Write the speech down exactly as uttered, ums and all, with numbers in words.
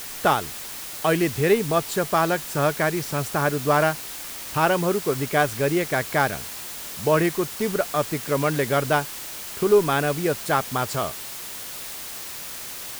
ताल अहिले धेरै मत्स्यपालक सहकारी संस्थाहरूद्वारा फारमहरूको विकास गरिएका कारण बढेको तीव्र अतिक्रमणले गर्दा ठुलो मानवीय चापमा छ।